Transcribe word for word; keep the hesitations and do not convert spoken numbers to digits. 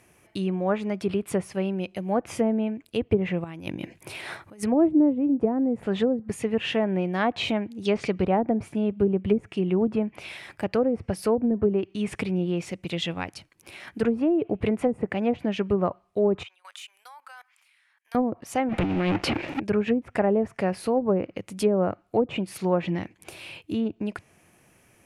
и можно делиться своими эмоциями и переживаниями. Возможно, жизнь Дианы сложилась бы совершенно иначе, если бы рядом с ней были близкие люди, которые способны были искренне ей сопереживать. Друзей у принцессы, конечно же, было очень-очень много, но, сами понимаете, дружить с королевской особой – это дело очень сложное, и никто